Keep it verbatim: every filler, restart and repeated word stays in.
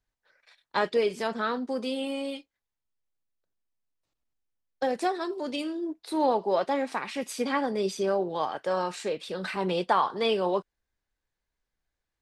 啊，对，焦糖布丁，呃，焦糖布丁做过，但是法式其他的那些我的水平还没到，那个我